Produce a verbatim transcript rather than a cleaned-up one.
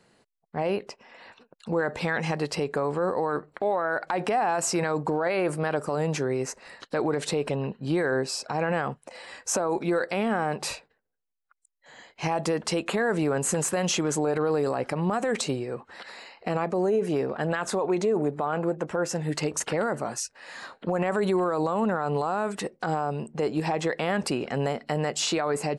right? Where a parent had to take over, or, or I guess, you know, grave medical injuries that would have taken years. I don't know. So your aunt had to take care of you. And since then, she was literally like a mother to you. And I believe you. And that's what we do. We bond with the person who takes care of us. Whenever you were alone or unloved, um, that you had your auntie, and that, and that she always had